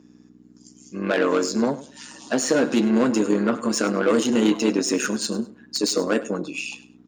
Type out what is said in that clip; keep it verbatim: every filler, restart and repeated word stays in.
Malheureusement, assez rapidement des rumeurs concernant l'originalité de ces chansons se sont répandues.